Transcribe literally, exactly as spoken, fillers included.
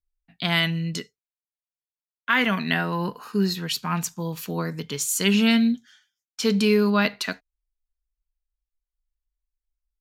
And I don't know who's responsible for the decision to do what took